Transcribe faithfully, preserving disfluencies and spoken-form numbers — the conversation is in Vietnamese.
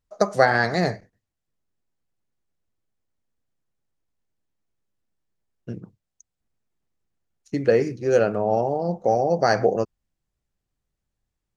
Tóc vàng á. Ừ. Phim đấy hình như là nó có vài bộ nó